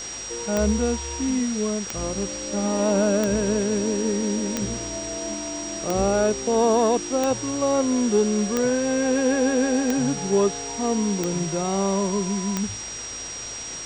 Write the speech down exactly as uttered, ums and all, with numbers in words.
And as she went out of sight, I thought that London Bridge was tumbling down